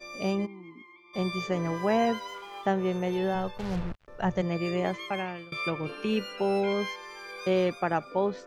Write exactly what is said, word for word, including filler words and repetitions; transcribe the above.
en, en diseño web. También me ha ayudado como a tener ideas para los logotipos, eh, para post